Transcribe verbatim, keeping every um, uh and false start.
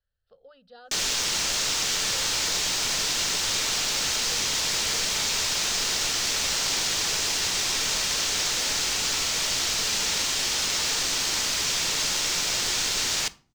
होई जाग।